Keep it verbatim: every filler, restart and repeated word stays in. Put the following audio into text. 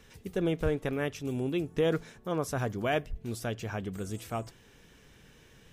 e também pela internet no mundo inteiro, na nossa rádio web, no site Rádio Brasil de Fato.